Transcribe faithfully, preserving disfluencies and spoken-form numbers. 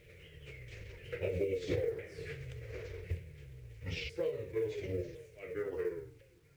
Conditions. Probably the best one I've ever heard.